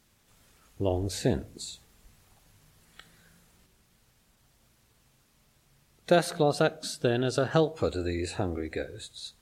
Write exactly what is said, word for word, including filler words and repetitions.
long since. Death Class acts then as a helper to these hungry ghosts,